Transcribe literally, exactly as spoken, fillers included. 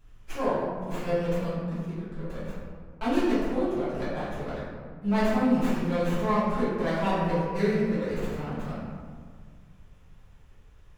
True. I need to prove like that, actually. My phone has to go strong proof that I haven't been irregularly for some time.